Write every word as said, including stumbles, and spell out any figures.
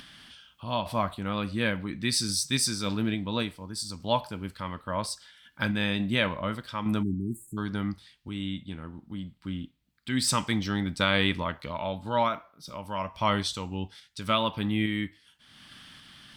oh fuck, you know, like yeah, we, this is this is a limiting belief, or this is a block that we've come across, and then yeah, we overcome them, we move through them, we you know we we. do something during the day, like I'll write, I'll write a post, or we'll develop a new